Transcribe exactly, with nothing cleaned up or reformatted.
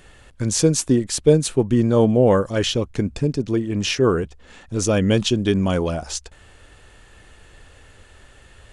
And since the expense will be no more, I shall contentedly insure it, as I mentioned in my last.